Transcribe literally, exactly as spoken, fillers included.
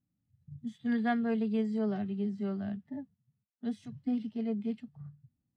Üstümüzden böyle geziyorlardı geziyorlardı. Burası çok tehlikeli diye çok